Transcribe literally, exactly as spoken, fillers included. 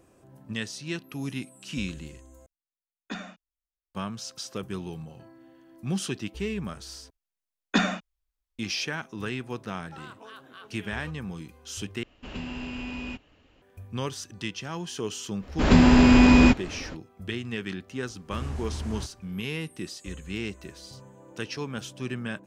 nes jie turi kylį, vams stabilumo. Mūsų tikėjimas į šią laivo dalį gyvenimui suteikia. Nors didžiausios sunkumų, rūpesčių bei nevilties bangos mus mėtis ir vėtis, tačiau mes turime